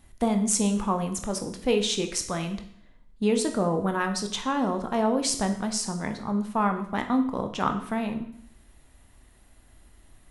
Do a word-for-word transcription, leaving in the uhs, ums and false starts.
Then, seeing Pauline's puzzled face, she explained, "Years ago, when I was a child, I always spent my summers on the farm of my uncle, John Frame."